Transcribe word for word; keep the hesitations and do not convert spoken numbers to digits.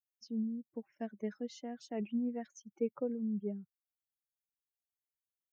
États-Unis pour faire des recherches à l'université Columbia.